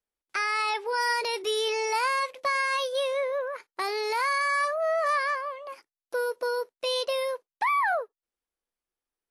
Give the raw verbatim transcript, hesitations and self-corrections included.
I wanna be loved by you alone. Boop boop be doop.